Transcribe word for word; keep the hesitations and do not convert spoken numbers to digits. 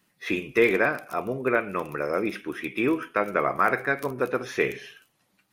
S'integra amb un gran nombre de dispositius tant de la marca com de tercers.